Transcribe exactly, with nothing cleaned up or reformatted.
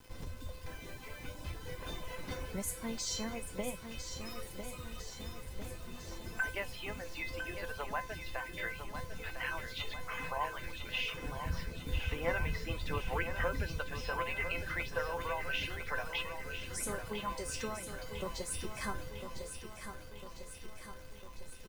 This place sure is big. I guess humans used to use it as a weapons factory, but now it's just crawling with machine labs. The enemy seems to have repurposed the facility to increase their overall machine production. So if we don't destroy it, they'll just keep coming, they'll just keep coming, they'll just keep coming.